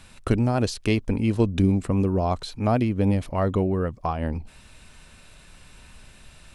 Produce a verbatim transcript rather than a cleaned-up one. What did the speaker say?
could not escape an evil doom from the rocks, not even if Argo were of iron.